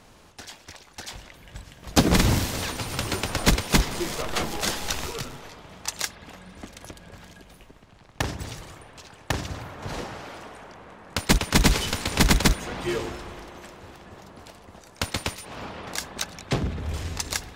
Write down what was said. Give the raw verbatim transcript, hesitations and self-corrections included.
Kill.